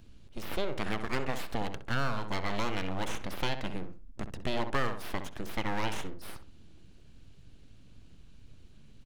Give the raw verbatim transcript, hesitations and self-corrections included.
He seemed to have understood all that Olenin wished to say to him, but to be above such considerations.